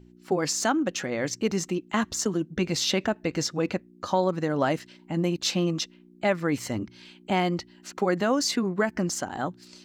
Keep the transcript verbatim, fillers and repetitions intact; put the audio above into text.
For some betrayers, it is the absolute biggest shakeup, biggest wake-up call of their life, and they change everything. And for those who reconcile,